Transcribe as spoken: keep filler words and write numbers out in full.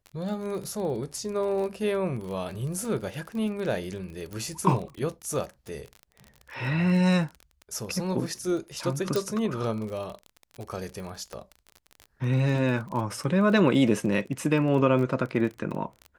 ドラム、そう、うちの軽音部は人数がひゃくにんぐらいいるんで、部室あ、もよっつあって、へえ、そう、その部結構室ちゃ一つんとしたと一つにドラこ。ムが置かれてました。へえ、あ、それはでもいいですね。いつでもドラム叩けるってのは。